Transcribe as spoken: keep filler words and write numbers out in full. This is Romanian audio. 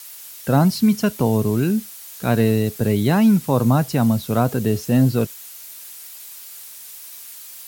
Transmițătorul, care preia informația măsurată de senzor